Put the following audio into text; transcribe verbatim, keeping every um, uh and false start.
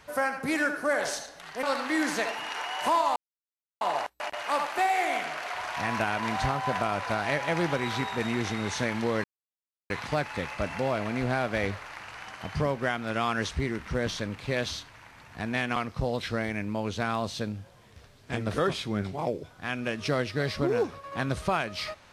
friend Peter Criss in the Music Hall of Fame. And uh, I mean, talk about uh, everybody's been using the same word, eclectic. But boy, when you have a a program that honors Peter Criss and Kiss, and then on Coltrane and Mose Allison and, and the Gershwin, wow, and uh, George Gershwin and, and the Fudge.